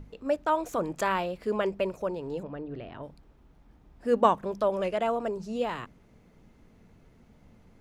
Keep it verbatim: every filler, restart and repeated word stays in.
ไม่ต้องสนใจคือมันเป็นคนอย่างนี้ของมันอยู่แล้วคือบอกตรงๆเลยก็ได้ว่ามันเหี้ย